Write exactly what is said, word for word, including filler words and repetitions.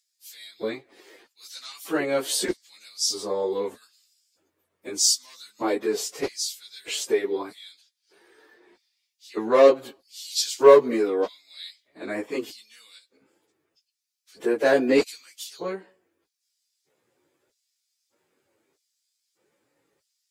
family, with an offering of soup when it was all over, and smothered my distaste for their stable hand. He rubbed, he just rubbed me the wrong way, and I think he knew it. Did that make him a killer?